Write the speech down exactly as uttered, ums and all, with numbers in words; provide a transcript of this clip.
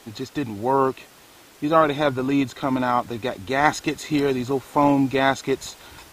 It just didn't work. These already have the leads coming out. They've got gaskets here, these little foam gaskets.